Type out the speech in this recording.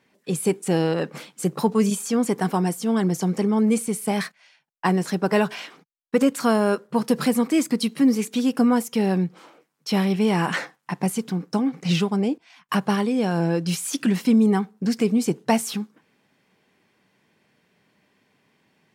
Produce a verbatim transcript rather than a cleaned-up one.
Et cette, euh, cette proposition, cette information, elle me semble tellement nécessaire à notre époque. Alors, peut-être euh, pour te présenter, est-ce que tu peux nous expliquer comment est-ce que tu es arrivé à, à passer ton temps, tes journées, à parler euh, du cycle féminin? D'où t'es venue cette passion?